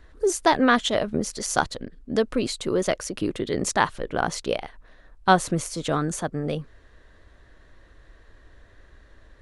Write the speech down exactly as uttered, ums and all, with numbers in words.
"Was that matter of Mister Sutton, the priest who was executed in Stafford last year?" asked Mister John suddenly.